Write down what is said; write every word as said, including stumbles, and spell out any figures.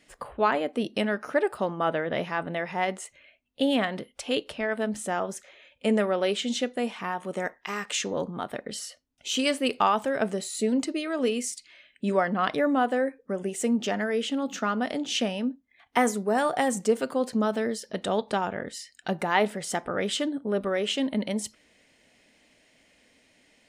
quiet the inner critical mother they have in their heads, and take care of themselves in the relationship they have with their actual mothers. She is the author of the soon-to-be-released You Are Not Your Mother, Releasing Generational Trauma and Shame, as well as Difficult Mothers, Adult Daughters, a guide for separation, liberation, and inspiration.